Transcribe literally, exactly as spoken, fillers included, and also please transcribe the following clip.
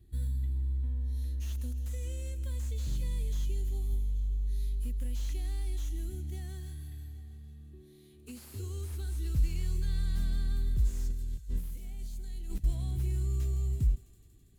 что ты посещаешь его и прощаешь, любя. Иисус возлюбил нас вечной любовью.